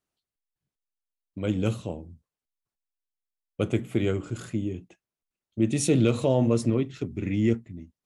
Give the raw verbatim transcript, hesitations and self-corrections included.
my liggaam, wat ek vir jou gegee het. Weet jy, sy liggaam was nooit gebreek nie.